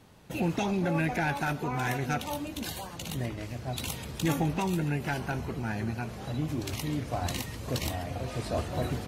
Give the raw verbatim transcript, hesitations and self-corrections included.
คงต้องดำเนินการตามกฎหมายไหมครับไหนๆนะครับยังคงต้องดำเนินการตามกฎหมายไหมครับอันนี้อยู่ที่ฝ่ายกฎหมายเขาจะสอบข้อที่